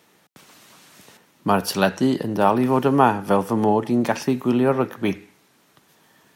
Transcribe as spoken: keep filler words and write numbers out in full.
Mae'r teledu yn dal i fod yma fel fy mod i'n gallu gwylio rygbi.